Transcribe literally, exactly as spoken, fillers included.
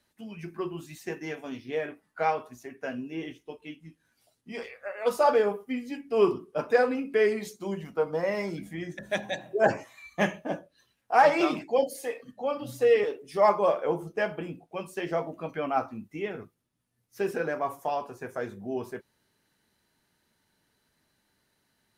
estúdio, produzi C D evangélico, country, sertanejo, toquei de... Eu, sabe, eu fiz de tudo. Até limpei o estúdio também, fiz... Aí, então... quando, você, quando você joga... Eu até brinco, quando você joga o campeonato inteiro, se você leva falta, você faz gol, você...